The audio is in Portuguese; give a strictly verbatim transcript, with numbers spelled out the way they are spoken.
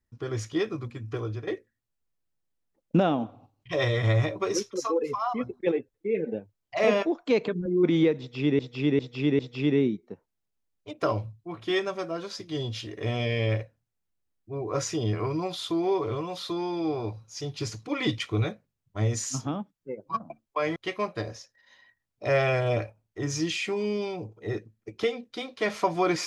pela esquerda do que pela direita? Não. É, mas isso só não fala. Pela esquerda? É. Mas por que, que a maioria é de direita, de direita, de direita, de direita? Então, porque na verdade é o seguinte, é, o, assim, eu não sou, eu não sou cientista político, né? Mas uhum. o que acontece? É, existe um. Quem, quem quer favorecer